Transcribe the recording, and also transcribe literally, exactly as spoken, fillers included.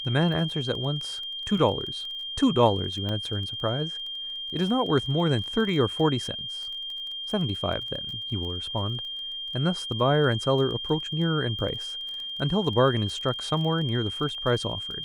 The man answers at once, Two dollars. Two dollars, you answer in surprise. It is not worth more than thirty or forty cents. Seventy-five, then, he will respond, and thus the buyer and seller approach nearer in price, until the bargain is struck somewhere near the first price offered.